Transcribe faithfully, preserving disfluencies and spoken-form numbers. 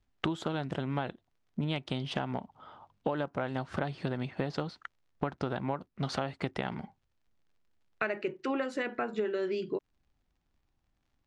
Tú sola entre el mal, niña a quien llamo, ola para el naufragio de mis besos, puerto de amor, no sabes que te amo. Para que tú lo sepas, yo lo digo.